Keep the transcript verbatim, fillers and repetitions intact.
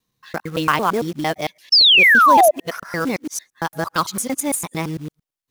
reliability of it. It reflects the currents of the consciousness and